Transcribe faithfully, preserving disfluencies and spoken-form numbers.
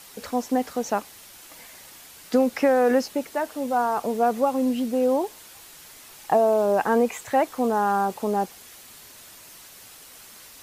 transmettre ça. Donc euh, le spectacle, on va, on va voir une vidéo, euh, un extrait qu'on a, qu'on a